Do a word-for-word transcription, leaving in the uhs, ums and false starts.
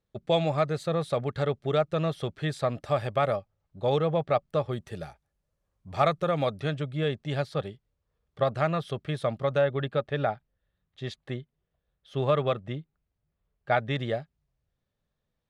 ଉପମହାଦେଶର ସବୁଠାରୁ ପୁରାତନ ସୁଫୀ ସନ୍ଥ ହେବାର ଗୌରବ ପ୍ରାପ୍ତ ହୋଇଥିଲା । ଭାରତର ମଧ୍ୟଯୁଗୀୟ ଇତିହାସରେ ପ୍ରଧାନ ସୁଫୀ ସମ୍ପ୍ରଦାୟଗୁଡ଼ିକ ଥିଲା ଚିଶ୍ତି, ସୁହରୱର୍ଦୀ, କାଦିରିଆ,